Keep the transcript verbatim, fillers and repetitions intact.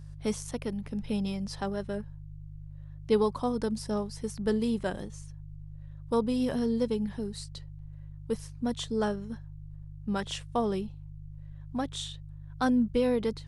his second companions, however, they will call themselves his believers, will be a living host, with much love, much folly, much unbearded